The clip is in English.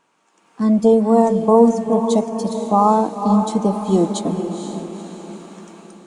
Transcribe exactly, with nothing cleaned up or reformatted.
And they were both projected far into the future.